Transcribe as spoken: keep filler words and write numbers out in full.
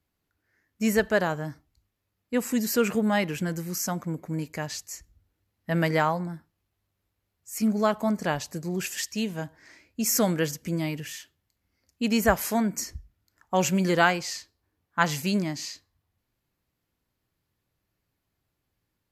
Diz a parada: eu fui dos seus romeiros na devoção que me comunicaste. A malha-alma, singular contraste de luz festiva e sombras de pinheiros. E diz à fonte, aos milharais, às vinhas: